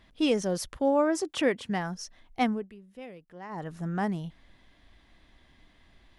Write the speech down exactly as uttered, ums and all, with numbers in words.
He is as poor as a church mouse, and would be very glad of the money."